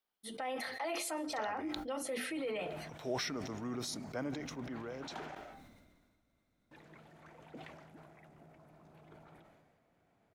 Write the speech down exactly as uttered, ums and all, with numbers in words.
Du peintre Alexandre Calas, dont elle fut l'élève. A portion of the Rule of Saint Benedict would be read.